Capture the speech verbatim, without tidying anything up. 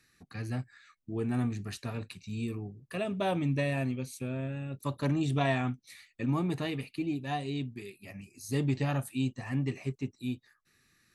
وكذا، وان انا مش بشتغل كتير وكلام بقى من ده يعني. بس آه، تفكرنيش بقى يا عم. المهم طيب احكي لي بقى ايه ب... يعني ازاي بتعرف ايه تهندل حتة ايه